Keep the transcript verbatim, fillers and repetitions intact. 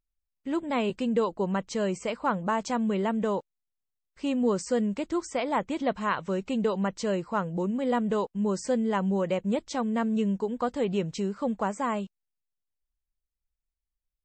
Lúc này kinh độ của mặt trời sẽ khoảng ba trăm mười lăm độ. Khi mùa xuân kết thúc sẽ là tiết lập hạ với kinh độ mặt trời khoảng bốn mươi lăm độ, mùa xuân là mùa đẹp nhất trong năm nhưng cũng có thời điểm chứ không quá dài.